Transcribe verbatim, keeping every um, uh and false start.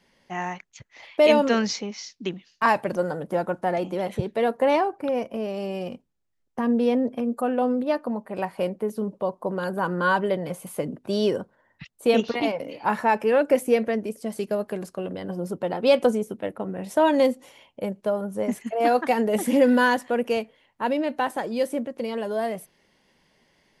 Exacto. Pero, Entonces, dime. ah, perdóname, te iba a cortar ahí, te iba a Tranquila. decir, pero creo que eh, también en Colombia como que la gente es un poco más amable en ese sentido. Sí. Siempre, ajá, creo que siempre han dicho así como que los colombianos son súper abiertos y súper conversones, entonces creo que han de ser más, porque a mí me pasa, yo siempre he tenido la duda de